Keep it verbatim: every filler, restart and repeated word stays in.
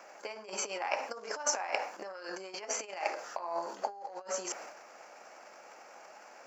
then they say like no because right no they just say like oh go overseas